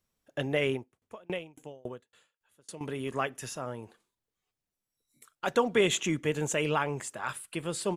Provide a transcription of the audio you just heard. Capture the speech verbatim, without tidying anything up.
a name, put a name forward for somebody you'd like to sign. I don't be stupid and say Langstaff. Give us some